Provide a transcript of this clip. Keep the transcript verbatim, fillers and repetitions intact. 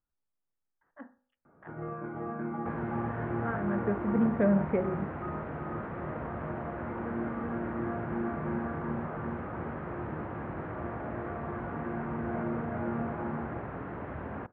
Ai, mas eu tô brincando, querido.